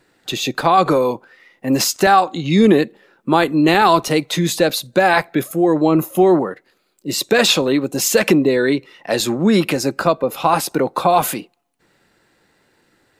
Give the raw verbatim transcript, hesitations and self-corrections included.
to Chicago, and the stout unit might now take two steps back before one forward, especially with the secondary as weak as a cup of hospital coffee.